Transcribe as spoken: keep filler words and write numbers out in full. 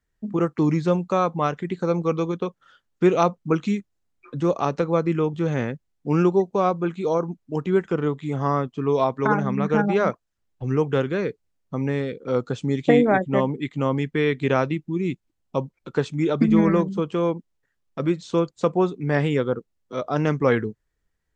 पूरा टूरिज्म का आप मार्केट ही खत्म कर दोगे तो फिर आप बल्कि जो आतंकवादी लोग जो हैं उन लोगों को आप बल्कि और मोटिवेट कर रहे हो कि हाँ चलो आप लोगों हाँ ने हमला कर हाँ। दिया, हम लोग डर गए, हमने अ, कश्मीर की सही बात है। इकोनॉमी इकोनॉमी पे गिरा दी पूरी। अब कश्मीर अभी जो लोग हम्म। सोचो, अभी सोच सपोज मैं ही अगर अनएम्प्लॉयड हूँ,